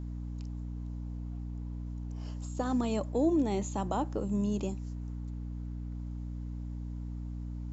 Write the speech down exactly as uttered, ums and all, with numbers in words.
самая умная собака в мире